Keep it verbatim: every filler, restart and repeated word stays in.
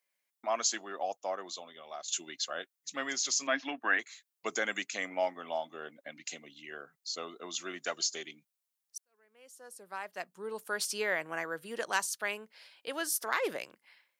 honestly, we all thought it was only going to last two weeks, right? So maybe it's just a nice little break, but then it became longer and longer and, and became a year. So it was really devastating. So Remesa survived that brutal first year, and when I reviewed it last spring, it was thriving.